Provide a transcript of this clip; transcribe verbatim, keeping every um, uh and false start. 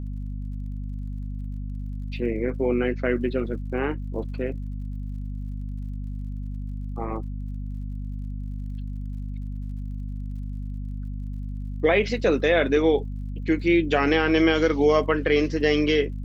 ठीक है, four night five day चल सकते हैं। ओके। हाँ, फ्लाइट से चलते हैं यार, देखो क्योंकि जाने आने में अगर गोवा अपन ट्रेन से जाएंगे